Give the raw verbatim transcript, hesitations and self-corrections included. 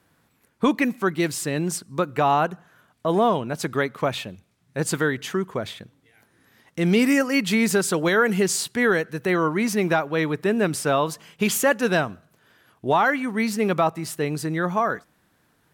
Who can forgive sins but God alone? That's a great question. That's a very true question. Yeah. Immediately, Jesus, aware in his spirit that they were reasoning that way within themselves, he said to them, "Why are you reasoning about these things in your heart?